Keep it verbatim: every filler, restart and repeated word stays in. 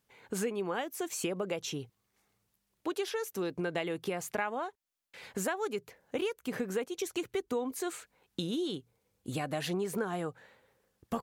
занимаются все богачи. Путешествуют на далекие острова, заводят редких экзотических питомцев и, я даже не знаю,